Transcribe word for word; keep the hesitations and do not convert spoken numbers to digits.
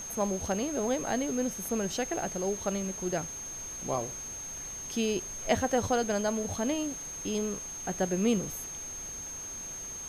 עצמם רוחניים, ואומרים, אני במינוס עשרים אלף שקל, אתה לא רוחני, נקודה. וואו. כי איך אתה יכול להיות בן אדם רוחני אם אתה במינוס?